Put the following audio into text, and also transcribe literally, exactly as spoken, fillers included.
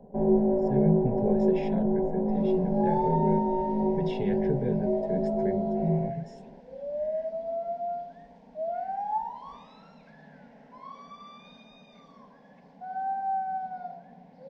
Seven employs a sharp refutation of their horror, which she attributed to extreme ignorance.